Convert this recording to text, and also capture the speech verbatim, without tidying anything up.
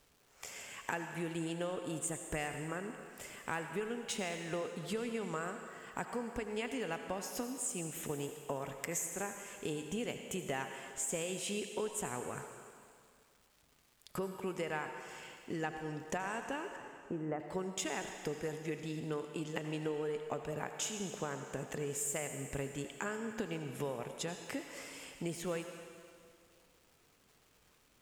Al violino Isaac Perlman, al violoncello Yo-Yo Ma, accompagnati dalla Boston Symphony Orchestra e diretti da Seiji Ozawa. Concluderà la puntata il concerto per violino in La minore, opera cinquantatré, sempre di Antonín Dvořák, nei suoi